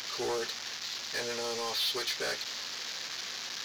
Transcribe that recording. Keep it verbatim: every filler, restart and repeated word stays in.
cord and an on-off switch back